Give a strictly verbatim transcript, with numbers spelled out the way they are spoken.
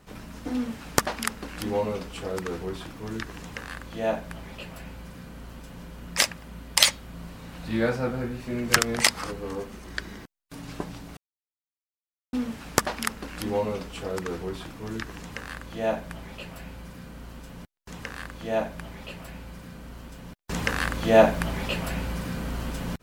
Do you want to try the voice recorder? Yeah. Do you guys have a heavy feeling down here? Do you want to try the voice recorder? Yeah. Yeah. Yeah.